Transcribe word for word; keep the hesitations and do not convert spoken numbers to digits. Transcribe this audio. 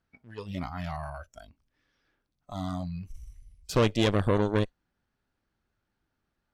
really an I R R thing. Um, so, like, do you have a hurdle rate?